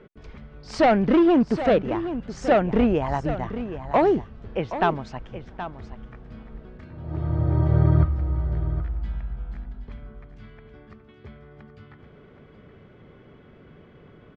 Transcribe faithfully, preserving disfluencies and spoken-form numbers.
Sonríe en tu feria, sonríe a la vida. Hoy estamos aquí. Estamos aquí.